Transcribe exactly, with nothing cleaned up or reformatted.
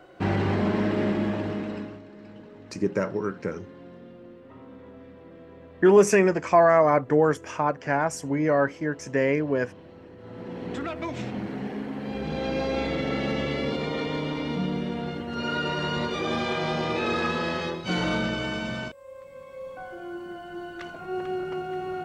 to get that work done. You're listening to the Colorado Outdoors Podcast. We are here today with... Do not move!